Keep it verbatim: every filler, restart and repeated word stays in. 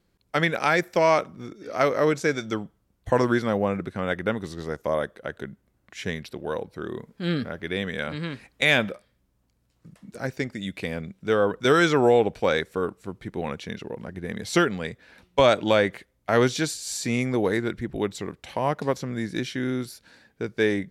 I mean, I thought I, I would say that the part of the reason I wanted to become an academic was because I thought I, I could change the world through mm. academia, mm-hmm. and I think that you can. There are there is a role to play for for people who want to change the world in academia, certainly. But like, I was just seeing the way that people would sort of talk about some of these issues that they